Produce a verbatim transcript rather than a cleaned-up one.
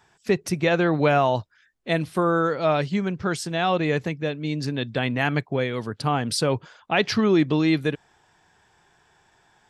fit together well. And for uh, human personality, I think that means in a dynamic way over time. So I truly believe that